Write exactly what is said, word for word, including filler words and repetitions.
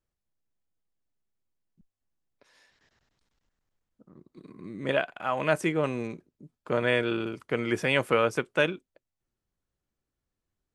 Mira, aún así con, con el, con el diseño feo de Sceptile,